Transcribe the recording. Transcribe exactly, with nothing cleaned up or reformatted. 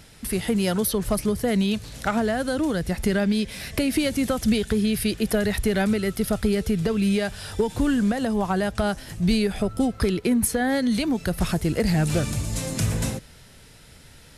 في حين ينص الفصل الثاني على ضرورة احترام كيفية تطبيقه في إطار احترام الاتفاقيات الدولية وكل ما له علاقة بحقوق الإنسان لمكافحة الإرهاب.